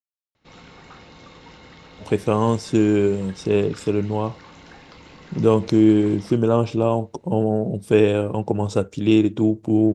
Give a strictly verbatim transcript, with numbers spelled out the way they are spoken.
Préférence, euh, c'est, c'est le noir. Donc, euh, ce mélange-là, on, on, on fait, on commence à piler le tout pour